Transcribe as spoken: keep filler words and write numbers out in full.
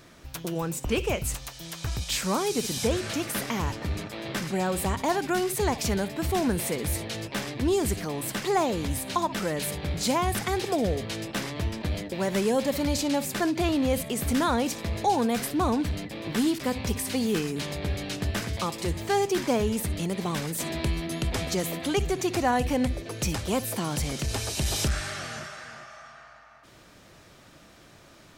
Want tickets? Try the TodayTix app. Browse our ever-growing selection of performances, musicals, plays, operas, jazz and more. Whether your definition of spontaneous is tonight or next month, we've got Tix for you. Up to thirty days in advance. Just click the ticket icon to get started.